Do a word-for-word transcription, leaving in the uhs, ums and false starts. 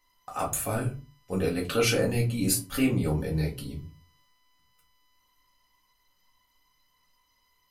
Abfall und elektrische Energie ist Premium-Energie.